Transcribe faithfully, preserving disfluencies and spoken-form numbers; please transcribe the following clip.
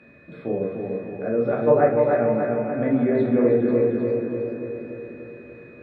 For, for, I felt like um, many years ago,